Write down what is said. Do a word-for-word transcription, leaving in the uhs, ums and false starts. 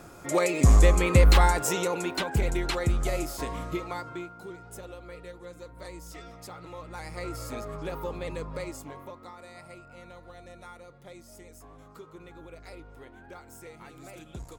Waiting, that mean that five G on me, come catch the radiation. Hit my big quick, tell her make that reservation. Chop them up like Haitians, left them in the basement. Fuck all that hating, I'm running out of patience. Cook a nigga with an apron, doctor said he I used made. to look